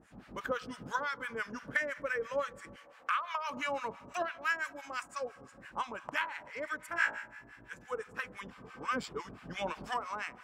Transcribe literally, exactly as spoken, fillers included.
because you bribing them, you paying for their loyalty. I'm out here on the front line with my soldiers. I'ma die every time. That's what it takes when you run, you on the front line.